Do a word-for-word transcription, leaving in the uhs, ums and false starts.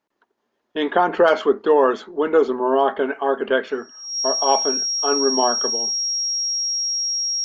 In contrast with doors, windows in Moroccan architecture are often unremarkable.